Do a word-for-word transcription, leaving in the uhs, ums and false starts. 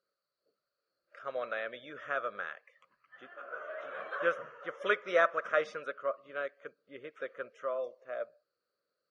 Come on, Naomi, you have a Mac. You, you, just you flick the applications across. You know, you hit the Control tab.